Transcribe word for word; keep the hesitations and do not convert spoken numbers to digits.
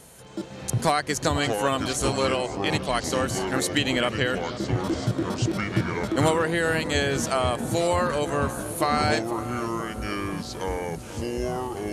Clock is coming from just a little any clock source. I'm speeding it up here. And what we're hearing is uh, four over five.